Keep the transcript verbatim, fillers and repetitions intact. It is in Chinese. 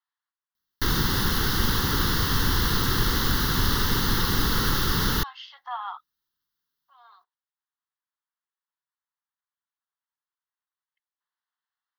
是的，嗯。